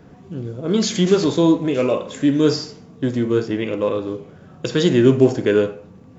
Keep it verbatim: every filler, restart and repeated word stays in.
ya I mean streamers also make a lot streamers YouTubers they make a lot also especially they do both together